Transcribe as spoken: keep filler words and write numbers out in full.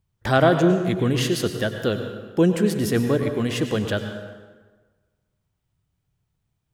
अठरा जून एकुणीसशें सत्त्यात्तर, पंचवीस डिसेंबर एकुणीसशें पंच्यात्तर